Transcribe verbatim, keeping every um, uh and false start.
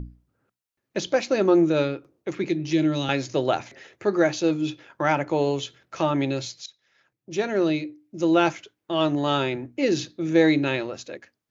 Especially among the, if we could generalize the left, progressives, radicals, communists. Generally, the left online is very nihilistic.